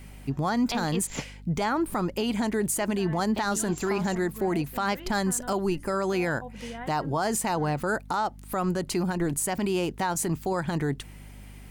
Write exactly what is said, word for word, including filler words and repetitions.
One tons, down from eight hundred seventy-one thousand three hundred forty-five tons a week earlier. That was, however, up from the two hundred seventy-eight thousand four hundred